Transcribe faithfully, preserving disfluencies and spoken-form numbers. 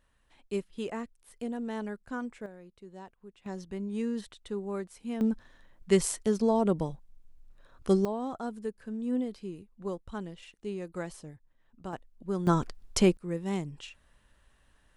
If he acts in a manner contrary to that which has been used towards him, this is laudable. The law of the community will punish the aggressor, but will not take revenge.